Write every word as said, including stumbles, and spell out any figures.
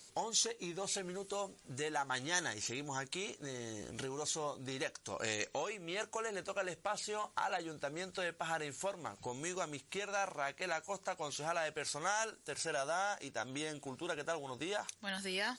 once y doce minutos de la mañana y seguimos aquí eh, en riguroso directo. Eh, hoy miércoles le toca el espacio al Ayuntamiento de Pájara Informa. Conmigo a mi izquierda Raquel Acosta, concejala de personal, tercera edad y también cultura. ¿Qué tal? Buenos días. Buenos días.